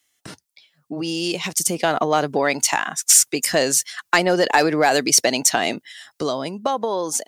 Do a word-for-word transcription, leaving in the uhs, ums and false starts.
we have to take on a lot of boring tasks because I know that I would rather be spending time blowing bubbles